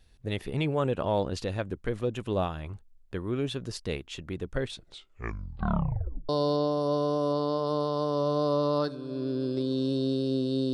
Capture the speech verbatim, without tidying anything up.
then if anyone at all is to have the privilege of lying, the rulers of the state should be the persons.